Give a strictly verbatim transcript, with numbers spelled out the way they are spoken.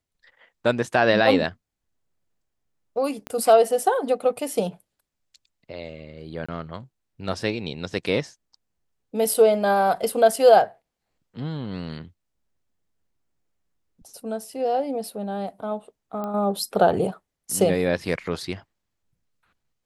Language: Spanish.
¿Dónde está ¿Dónde- Adelaida? Uy, ¿tú sabes esa? Yo creo que sí. Eh, yo no, ¿no? No sé ni, no sé qué es. Me suena, es una ciudad. Mm, Es una ciudad y me suena a, Aus- a Australia. yo Sí. iba a decir Rusia.